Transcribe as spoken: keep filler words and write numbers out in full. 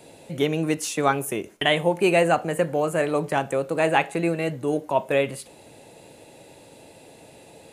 Gaming with Shivang से। And I hope कि guys आप में से बहुत सारे लोग जानते हो। तो गाइज एक्चुअली उन्हें दो कॉपीराइट